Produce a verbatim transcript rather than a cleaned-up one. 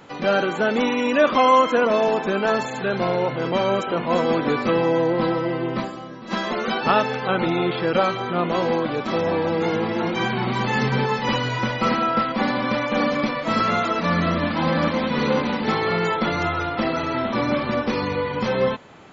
در زمین خاطرات نسل ماه ماست های تو، حق همیشه رهنمای تو.